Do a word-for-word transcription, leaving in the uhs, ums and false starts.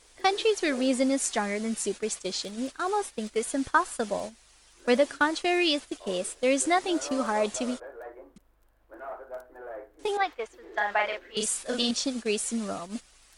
Countries where reason is stronger than superstition, we almost think this impossible. Where the contrary is the case, there is nothing too hard to be. Something like this was done by the priests of ancient Greece and Rome.